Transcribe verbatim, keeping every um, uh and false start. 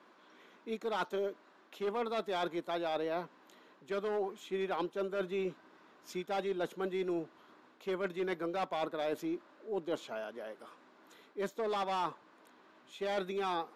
एक रथ खेवड़ का तैयार किया जा रहा है। जदों श्री रामचंद्र जी, सीता जी, लक्ष्मण जी नूं खेवड़ जी ने गंगा पार कराए सी, वो दर्शाया जाएगा। इस तो इलावा शहर दियाँ